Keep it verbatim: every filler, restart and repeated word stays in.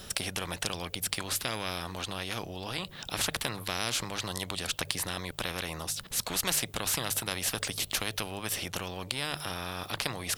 hydrometeorologický ústav a možno aj jeho úlohy, avšak ten váš možno nebude až taký známy pre verejnosť. Skúsme si prosím vás teda vysvetliť, čo je to vôbec hydrológia a akému výskumu